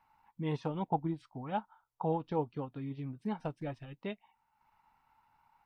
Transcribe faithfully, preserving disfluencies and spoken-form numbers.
名将の国立公や校長卿という人物が殺害されて、